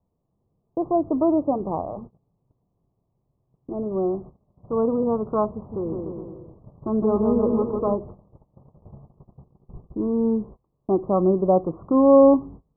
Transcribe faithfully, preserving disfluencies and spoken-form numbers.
Just like the British Empire. Anyway, so what do we have across the street? Some building that looks like, hmm, can't tell, maybe that's a school.